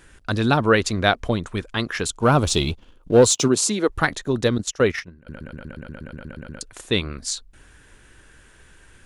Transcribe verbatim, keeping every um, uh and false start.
and elaborating that point with anxious gravity was to receive a practical demonstration of things.